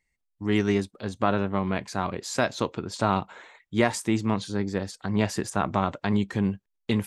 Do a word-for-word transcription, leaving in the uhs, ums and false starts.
really as, as bad as everyone makes out. It sets up at the start, yes, these monsters exist, and yes, it's that bad. And you can, in